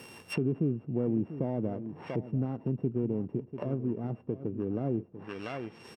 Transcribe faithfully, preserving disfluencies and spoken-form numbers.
So this is where we saw that it's not integrated into every aspect of your life.